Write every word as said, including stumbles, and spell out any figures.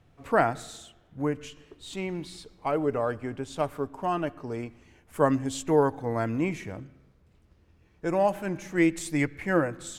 press, which seems, I would argue, to suffer chronically from historical amnesia. It often treats the appearance